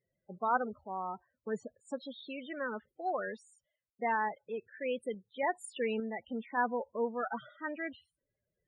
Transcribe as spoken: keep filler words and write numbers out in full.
the bottom claw, was such a huge amount of force that it creates a jet stream that can travel over a hundred